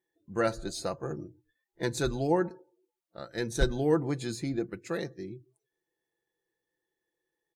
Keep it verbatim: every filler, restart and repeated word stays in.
breast at supper, and said, Lord, uh, and said, Lord, which is he that betrayeth thee?